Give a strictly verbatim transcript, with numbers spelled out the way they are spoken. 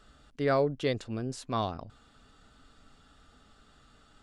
The old gentleman smiled.